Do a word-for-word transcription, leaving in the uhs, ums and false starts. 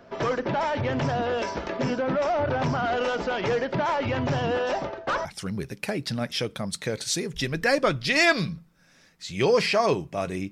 Catherine with a K. Tonight's show comes courtesy of Jim Adebo. Jim! It's your show, buddy.